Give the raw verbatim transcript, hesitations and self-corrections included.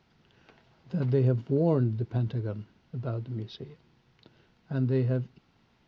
that they have warned the Pentagon about the museum, and they have